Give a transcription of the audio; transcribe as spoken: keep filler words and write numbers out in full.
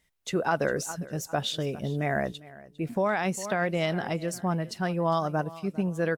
to others, especially in marriage. Before I start in, I just want to tell you all about a few things that are